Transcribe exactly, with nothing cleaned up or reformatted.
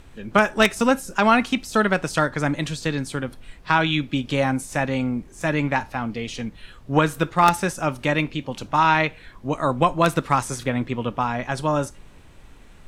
But like, so let's, I want to keep sort of at the start because I'm interested in sort of how you began setting, setting that foundation. Was the process of getting people to buy, or what was the process of getting people to buy, as well as